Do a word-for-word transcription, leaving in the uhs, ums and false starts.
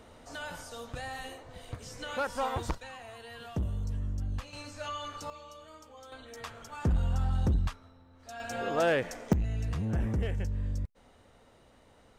Not so bad. It's not Cut so off. bad at all. My knees on cold, I'm wondering why. Delay.